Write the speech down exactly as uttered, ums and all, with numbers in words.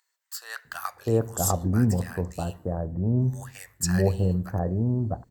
طبق قبلی متفق کردیم مهمترین و